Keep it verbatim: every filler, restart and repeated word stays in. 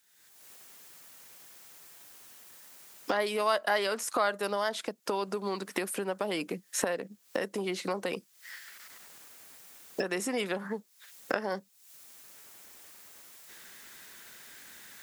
Aí eu, aí eu discordo, eu não acho que é todo mundo que tem o frio na barriga. Sério. É, tem gente que não tem. É desse nível. Aham.